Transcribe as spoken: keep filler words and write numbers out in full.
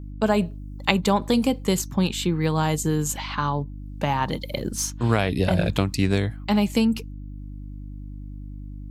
But I I don't think at this point she realizes how bad it is. Right, yeah, and, I don't either. And I think